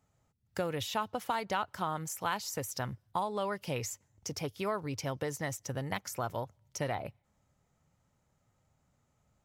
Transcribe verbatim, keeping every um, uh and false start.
Go to shopify.com slash system, all lowercase, to take your retail business to the next level today.